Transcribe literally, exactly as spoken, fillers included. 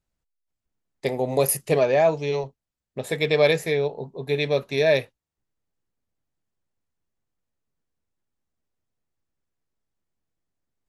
Tengo un buen sistema de audio. No sé qué te parece o, o qué tipo de actividades.